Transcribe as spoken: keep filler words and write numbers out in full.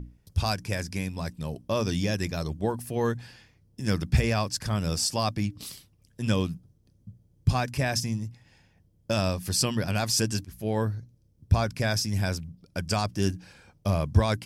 podcast game like no other. Yeah, they got to work for it. You know, the payouts kind of sloppy. You know, podcasting, uh, for some reason, and I've said this before, podcasting has adopted uh, broad,